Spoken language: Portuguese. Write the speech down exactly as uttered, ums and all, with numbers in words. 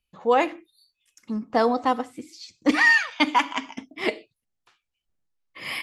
terror, então eu tava assistindo.